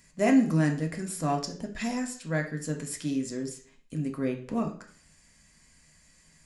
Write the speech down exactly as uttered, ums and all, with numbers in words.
Then Glenda consulted the past records of the Skeezers in the Great Book.